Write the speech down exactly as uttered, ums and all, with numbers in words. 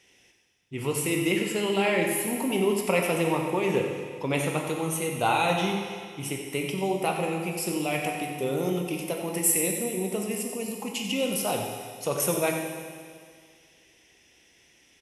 E você deixa o celular cinco minutos para ir fazer uma coisa, começa a bater uma ansiedade e você tem que voltar para ver o que, que o celular está pitando, o que está acontecendo, e muitas vezes são coisas do cotidiano, sabe? Só que são